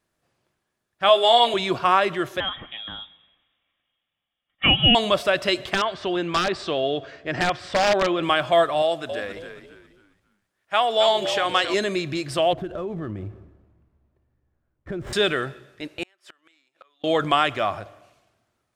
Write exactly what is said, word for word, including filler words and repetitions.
How long will you hide your face? How long must I take counsel in my soul and have sorrow in my heart all the day? How long shall my enemy be exalted over me? Consider and answer me, O Lord my God.